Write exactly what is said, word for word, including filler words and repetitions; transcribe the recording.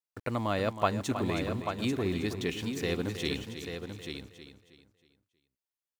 പട്ടണമായ പഞ്ച്കുലയിലും ഈ railway station സേവനം ചെയ്യുന്നു.